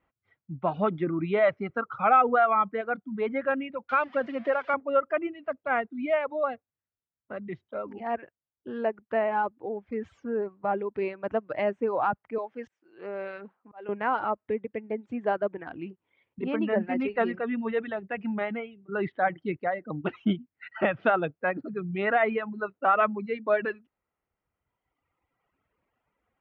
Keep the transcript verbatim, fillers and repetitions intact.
बहुत ज़रूरी है, ऐसे सर खड़ा हुआ है वहाँ पे, अगर तू भेजेगा नहीं तो काम कैसे तेरा काम कोई और कर ही नहीं सकता है, तू ये है, वो है। मैं डिस्टर्ब हूँ। यार लगता है आप ऑफिस वालों पे मतलब ऐसे हो आपके ऑफिस अ, वालों ना आप पे डिपेंडेंसी ज़्यादा बना ली। ये नहीं डिपेंडेंसी करना नहीं, चाहिए। कभी-कभी मुझे भी लगता है कि मैंने ही मतलब स्टार्ट की है क्या ये कंपनी ऐसा लगता है क्योंकि मेरा ही है मतलब सारा मुझे ही बर्डन